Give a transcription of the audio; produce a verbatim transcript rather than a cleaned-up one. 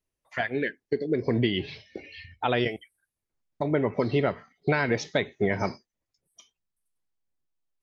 แฟรงค์เนี่ยคือต้องเป็นคนดีอะไรอย่างเงี้ยต้องเป็นแบบคนที่แบบน่า respect อย่างเงี้ยครับ